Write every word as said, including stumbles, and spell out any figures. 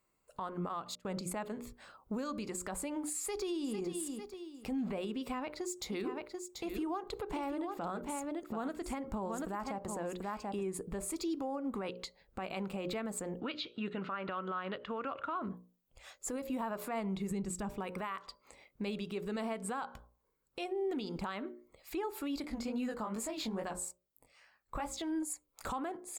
On March twenty-seventh, we'll be discussing cities. Cities. Cities. Can they be characters too? Characters too? If you want to prepare, in advance, prepare in advance, one of the tentpoles for that episode that ep- is The City Born Great by N K Jemisin, which you can find online at tor dot com. So if you have a friend who's into stuff like that, maybe give them a heads up. In the meantime, feel free to continue the conversation with us. Questions, comments,